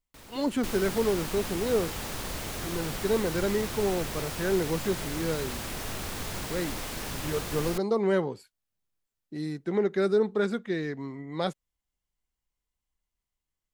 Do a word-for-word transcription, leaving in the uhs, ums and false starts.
muchos teléfonos de Estados Unidos y me los quieren vender a mí como para hacer el negocio de su vida. Y, güey, yo, yo los vendo nuevos. Y tú me lo quieres dar un precio que más